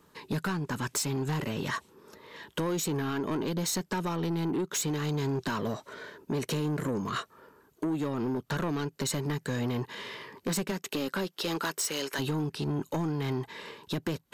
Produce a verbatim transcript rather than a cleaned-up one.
ja kantavat sen värejä. Toisinaan on edessä tavallinen yksinäinen talo, melkein ruma, ujon, mutta romanttisen näköinen, ja se kätkee kaikkien katseelta jonkin onnen ja pettymyksen.